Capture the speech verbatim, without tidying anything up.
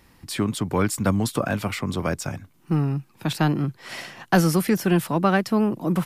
zu bolzen, da musst du einfach schon so weit sein. Hm, verstanden. Also so viel zu den Vorbereitungen. Und